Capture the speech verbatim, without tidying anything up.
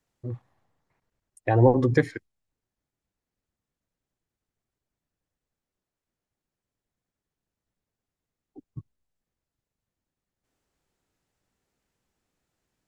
يعني برضه بتفرق.